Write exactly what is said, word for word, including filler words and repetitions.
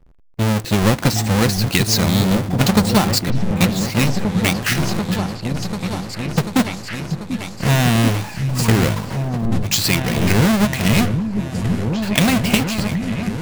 to the Rutgers forest to get some... I took a flask. Yes, yes, a flask. Yes, a flask. Yes, a flask. Yes, a flask. Yes, a flask. Uh, for... Which is a ranger, okay. I might take you.